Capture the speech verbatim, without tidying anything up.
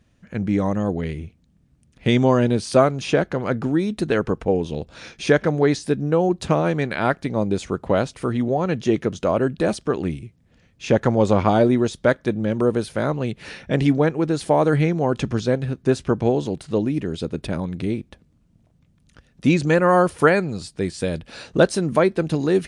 and be on our way. Hamor and his son Shechem agreed to their proposal. Shechem wasted no time in acting on this request, for he wanted Jacob's daughter desperately. Shechem was a highly respected member of his family, and he went with his father Hamor to present this proposal to the leaders at the town gate. "These men are our friends," they said. "Let's invite them to live